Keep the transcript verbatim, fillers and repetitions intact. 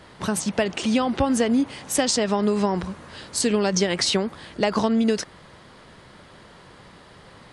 Principal client, Panzani, s'achève en novembre. Selon la direction, la grande minoterie